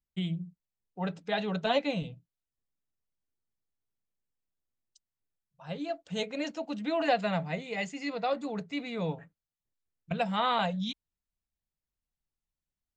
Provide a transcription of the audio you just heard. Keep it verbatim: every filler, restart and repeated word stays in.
P. उड़त प्याज उड़ता है कहीं? भाई अब फेंकने से तो कुछ भी उड़ जाता है ना भाई, ऐसी चीज बताओ जो उड़ती भी हो। मतलब हाँ ये।